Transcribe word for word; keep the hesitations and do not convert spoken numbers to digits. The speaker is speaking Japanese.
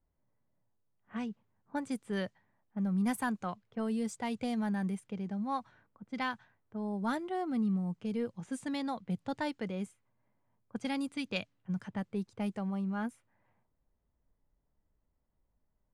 はい、本日あの皆さんと共有したいテーマなんですけれども、こちらとワンルームにも置けるおすすめのベッドタイプです。こちらについてあの語っていきたいと思います。